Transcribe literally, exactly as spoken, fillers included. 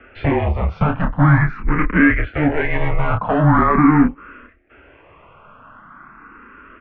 Sales on Second Place, Winnipeg is still hanging in there, Colorado.